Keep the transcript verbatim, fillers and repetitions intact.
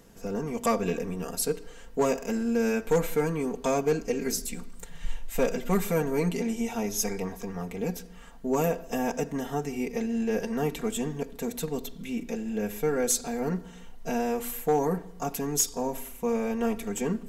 مثلا يقابل الأمينو أسيد، والبورفيرين يقابل الريزيديو. فالبورفيرين رينج اللي هي هاي الزرقاء مثل ما قلت، وعندنا هذه النيتروجين ترتبط بالفيرس ايرون four atoms of nitrogen